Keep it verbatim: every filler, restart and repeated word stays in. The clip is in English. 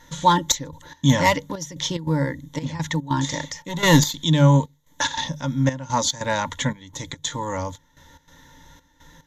want to. Yeah. That was the key word. They have to want it. It is. You know, Meadow House I had an opportunity to take a tour of.